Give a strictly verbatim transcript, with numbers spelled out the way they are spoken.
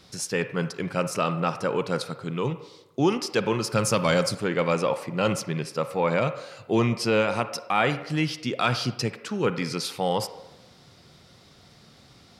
Statement im Kanzleramt nach der Urteilsverkündung. Und der Bundeskanzler war ja zufälligerweise auch Finanzminister vorher und äh, hat eigentlich die Architektur dieses Fonds